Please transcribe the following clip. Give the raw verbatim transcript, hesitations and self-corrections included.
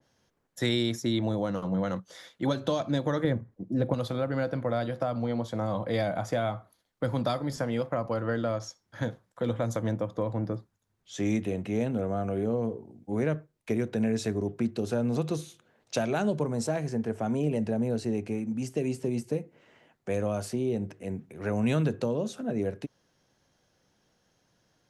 Sí, sí, muy bueno, muy bueno. Igual, toda, me acuerdo que le- cuando salió la primera temporada yo estaba muy emocionado. Eh, hacía, me juntaba con mis amigos para poder ver las, con los lanzamientos todos juntos. Sí, te entiendo, hermano. Yo hubiera querido tener ese grupito. O sea, nosotros charlando por mensajes entre familia, entre amigos, así de que viste, viste, viste, pero así en, en reunión de todos suena divertido.